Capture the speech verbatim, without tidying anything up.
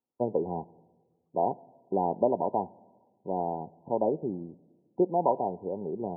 đang tự hào. Đó là đó là bảo tàng. Và sau đấy thì tiếp nối bảo tàng thì em nghĩ là